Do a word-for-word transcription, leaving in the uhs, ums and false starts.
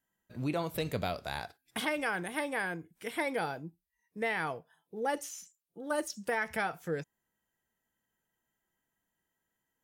We don't think about that. Hang on, hang on, hang on. Now, let's let's back up for a